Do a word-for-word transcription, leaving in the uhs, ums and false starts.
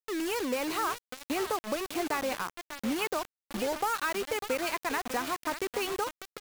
ᱱᱤᱭᱟᱹ ᱞᱮᱞᱦᱟ ᱠᱷᱮᱞ ᱫᱚ ᱵᱟᱹᱧ ᱠᱷᱮᱞ ᱫᱟᱲᱮᱭᱟᱜᱼᱟ ᱾ ᱱᱤᱭᱟᱹ ᱫᱚ ᱵᱳᱵᱟ ᱟᱹᱨᱤᱛᱮ ᱯᱮᱨᱮᱡ ᱟᱠᱟᱱᱟ ᱡᱟᱦᱟᱸ ᱠᱷᱟᱹᱛᱤᱨ ᱛᱮ ᱤᱧ ᱫᱚ